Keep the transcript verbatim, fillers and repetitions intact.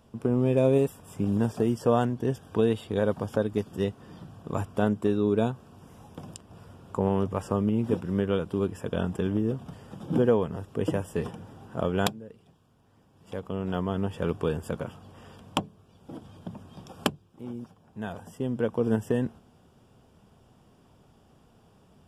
Primera vez, si no se hizo antes, puede llegar a pasar que esté bastante dura, como me pasó a mí, que primero la tuve que sacar antes del video, pero bueno, después ya se ablanda y ya con una mano ya lo pueden sacar. Y nada, siempre acuérdense